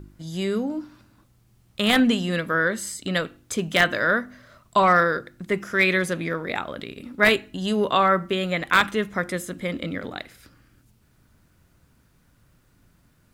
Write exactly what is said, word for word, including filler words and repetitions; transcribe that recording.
you and the universe, you know, together are the creators of your reality, right? You are being an active participant in your life.